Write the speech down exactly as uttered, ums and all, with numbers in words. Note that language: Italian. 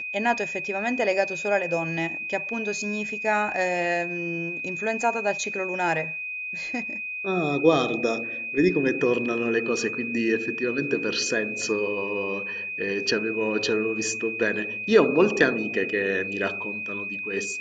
È nato effettivamente legato solo alle donne, che appunto significa ehm, influenzata dal ciclo lunare. Ah, guarda, vedi come tornano le cose, quindi effettivamente per senso eh, ci avevo, ci avevo visto bene. Io ho molte amiche che mi raccontano di questo.